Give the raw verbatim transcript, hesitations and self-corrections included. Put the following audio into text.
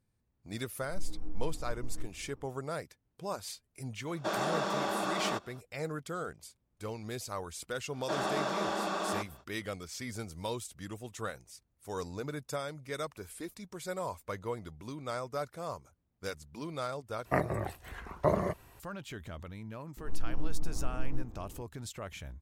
Need it fast? Most items can ship overnight. Plus, enjoy guaranteed free shipping and returns. Don't miss our special Mother's Day deals. Save big on the season's most beautiful trends. For a limited time, get up to fifty percent off by going to Blue Nile dot com. That's Blue Nile dot com. Furniture company known for timeless design and thoughtful construction.